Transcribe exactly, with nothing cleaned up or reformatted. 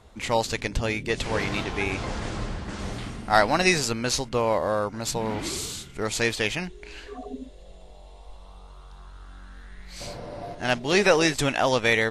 control stick until you get to where you need to be. Alright, one of these is a missile door or missile or save station. And I believe that leads to an elevator,